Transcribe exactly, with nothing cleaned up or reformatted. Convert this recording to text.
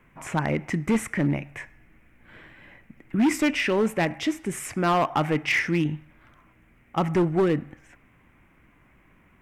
outside to disconnect. Research shows that just the smell of a tree, of the wood,